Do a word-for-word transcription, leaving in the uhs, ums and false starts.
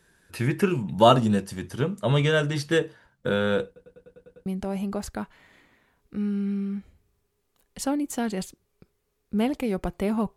Twitter var yine Twitter'ım ama genelde işte e, toimintoihin, koska mm, se on itse asiassa melkein jopa tehokkaampi